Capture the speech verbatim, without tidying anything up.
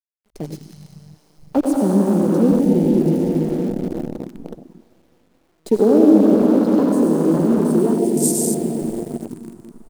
Expand on the tape to orient the right axis along the z-axis.